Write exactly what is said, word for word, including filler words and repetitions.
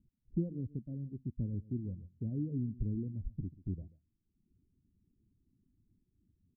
Cierro ese paréntesis para decir, bueno, que ahí hay un problema estructural.